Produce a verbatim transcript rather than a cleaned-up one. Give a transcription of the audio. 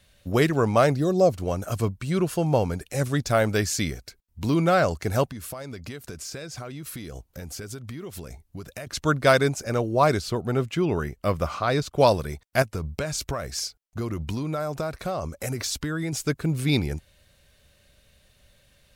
Way to remind your loved one of a beautiful moment every time they see it. Blue Nile can help you find the gift that says how you feel and says it beautifully, with expert guidance and a wide assortment of jewelry of the highest quality at the best price. Go to Blue Nile dot com and experience the convenience.